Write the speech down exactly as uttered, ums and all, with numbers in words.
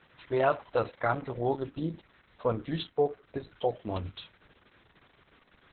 quert das ganze Ruhrgebiet von Duisburg bis Dortmund.